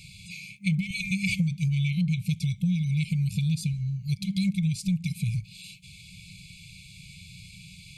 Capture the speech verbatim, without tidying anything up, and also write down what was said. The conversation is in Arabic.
بما ان احمد هو لعبها لفتره طويله ولكن ما خلصها، اتوقع يمكن يستمتع فيها.